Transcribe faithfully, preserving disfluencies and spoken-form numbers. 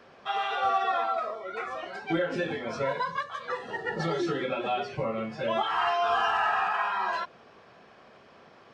We are taping this, right? Let's make sure we get that last part on tape.